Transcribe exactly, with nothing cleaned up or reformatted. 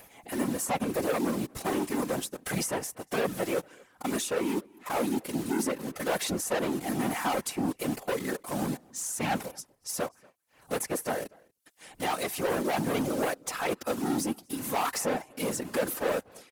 And then the second video, I'm going to be playing through a bunch of the presets. The third video, I'm going to show you how you can use it in the production setting and then how to import your own samples. So let's get started. Now, if you're wondering what type of music Evoxa is good for,